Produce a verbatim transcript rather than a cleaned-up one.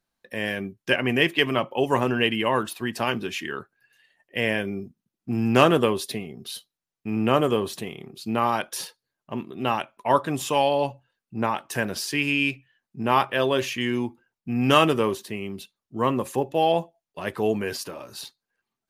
And th- I mean, they've given up over one hundred eighty yards three times this year. And none of those teams, none of those teams, not, um, not Arkansas, not Tennessee, not L S U, none of those teams run the football like Ole Miss does.